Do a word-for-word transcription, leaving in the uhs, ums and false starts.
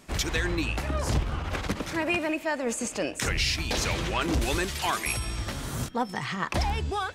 to their knees. Can I be of any further assistance? Because she's a one-woman army. Love the hat.